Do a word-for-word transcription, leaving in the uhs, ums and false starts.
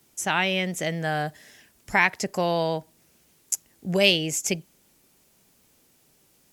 science and the practical ways to